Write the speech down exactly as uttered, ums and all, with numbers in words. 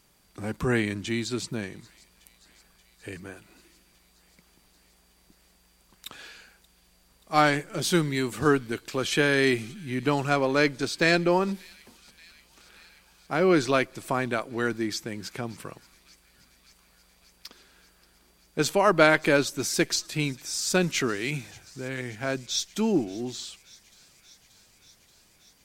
I pray in Jesus' name. Amen. I assume you've heard the cliche, you don't have a leg to stand on. I always like to find out where these things come from. As far back as the sixteenth century, they had stools